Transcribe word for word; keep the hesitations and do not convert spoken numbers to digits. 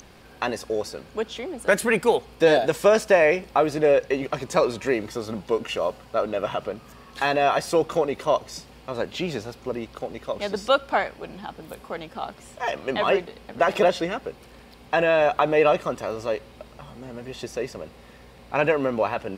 and it's awesome. Which dream is it? That's pretty cool. The yeah. the first day, I was in a, I could tell it was a dream because I was in a bookshop. That would never happen. And uh, I saw Courtney Cox. I was like, Jesus, that's bloody Courtney Cox. Yeah, the book part wouldn't happen, but Courtney Cox. Yeah, it every, might. Every that day. could actually happen. And uh, I made eye contact. I was like, oh man, maybe I should say something. And I don't remember what happened.